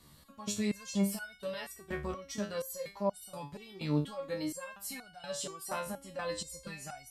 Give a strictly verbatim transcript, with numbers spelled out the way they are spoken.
Pošto je Izvršni savjet UNESCO preporučio da se Kosovo primi u tu organizaciju, danas ćemo saznati da li će se to i zaista